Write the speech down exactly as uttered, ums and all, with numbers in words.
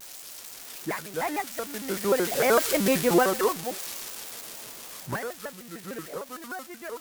يعني لا يلزم من نزول الحيض إن يجي ولد أمه، ما يلزم من نزول الحيض إنه ما يجي